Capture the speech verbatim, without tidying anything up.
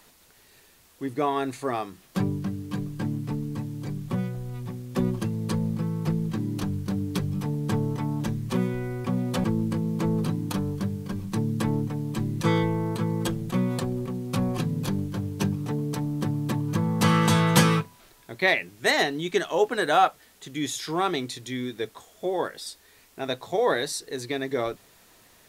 We've gone from okay, then you can open it up to do strumming to do the chorus. Now the chorus is going to go